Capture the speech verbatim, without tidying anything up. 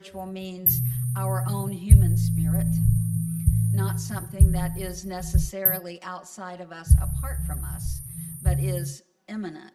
Spiritual means our own human spirit, not something that is necessarily outside of us, apart from us, but is immanent